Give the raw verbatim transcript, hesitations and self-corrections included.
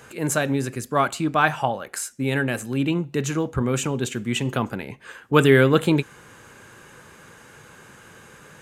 Inside Music is brought to you by Holix, the internet's leading digital promotional distribution company. Whether you're looking to